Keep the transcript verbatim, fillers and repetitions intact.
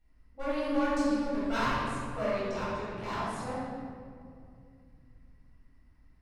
What are you going to do with the vines? queried Doctor McAllister.